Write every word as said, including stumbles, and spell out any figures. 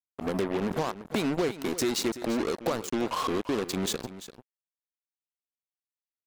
我们的文化并未给这些孤儿灌输合作的精神。